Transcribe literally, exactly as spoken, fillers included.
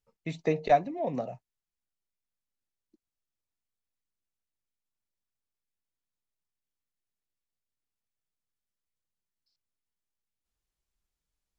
Hiç denk geldi mi onlara?